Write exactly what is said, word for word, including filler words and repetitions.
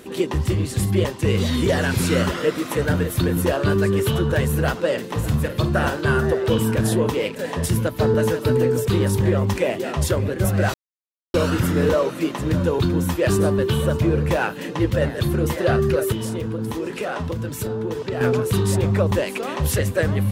Kiedy dzień już spięty, jaram się. Edycja nawet specjalna, tak jest tutaj z rapem. Pozycja fatalna, to Polska człowiek. Czysta fantazja, dlatego zbijasz piątkę. Ciągle rozpraw. Powiedzmy low beat, my to upustwiasz nawet za biurka. Nie będę frustrat, klasycznie podwórka, potem suburbia, klasycznie kotek. Przestań mnie